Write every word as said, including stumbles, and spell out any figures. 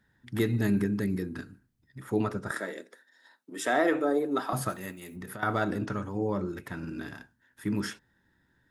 جدا جدا جدا، يعني فوق ما تتخيل. مش عارف بقى ايه اللي حصل، يعني الدفاع بقى الانتر هو اللي كان فيه مشكلة.